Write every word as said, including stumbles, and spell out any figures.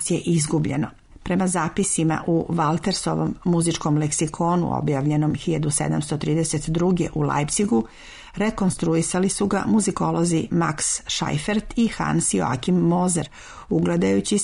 je izgubljeno. Prema zapisima u Waltersovom muzičkom leksikonu objavljenom hiljadu sedamsto trideset druge. u Leipzigu, rekonstruisali su ga muzikolozi Max Scheifert i Hans Joachim Moser, ugledajući